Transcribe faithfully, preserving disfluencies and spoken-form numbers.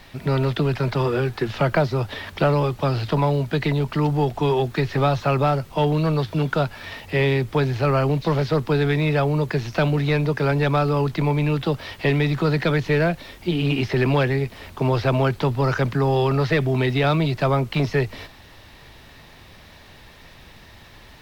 No, no tuve tanto eh, fracaso. Claro, cuando se toma un pequeño club o, o que se va a salvar, o uno no, nunca eh, puede salvar. Un profesor puede venir a uno que se está muriendo, que lo han llamado a último minuto, el médico de cabecera, y, y se le muere. Como se ha muerto, por ejemplo, no sé, Boumediam, y estaban quince...